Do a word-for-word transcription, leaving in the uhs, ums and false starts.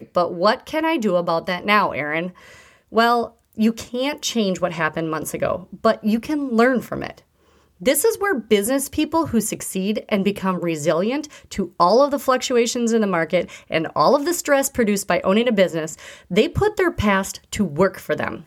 But what can I do about that now, Erin? Well, you can't change what happened months ago, but you can learn from it. This is where business people who succeed and become resilient to all of the fluctuations in the market and all of the stress produced by owning a business, they put their past to work for them.